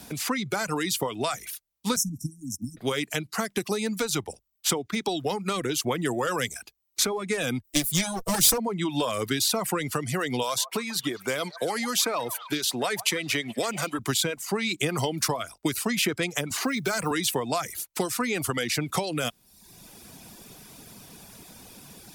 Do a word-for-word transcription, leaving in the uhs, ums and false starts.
and free batteries for life. Listen to is lightweight and practically invisible, so people won't notice when you're wearing it. So again, if you or someone you love is suffering from hearing loss, please give them or yourself this life-changing one hundred percent free in-home trial with free shipping and free batteries for life. For free information, call now.